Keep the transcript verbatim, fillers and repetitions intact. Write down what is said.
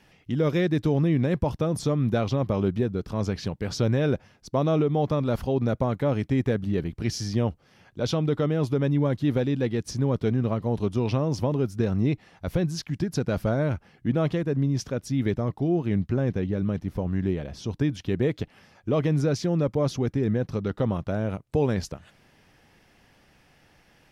Il aurait détourné une importante somme d'argent par le biais de transactions personnelles. Cependant, le montant de la fraude n'a pas encore été établi avec précision. La Chambre de commerce de Maniwaki-Vallée de la Gatineau a tenu une rencontre d'urgence vendredi dernier afin de discuter de cette affaire. Une enquête administrative est en cours et une plainte a également été formulée à la Sûreté du Québec. L'organisation n'a pas souhaité émettre de commentaires pour l'instant.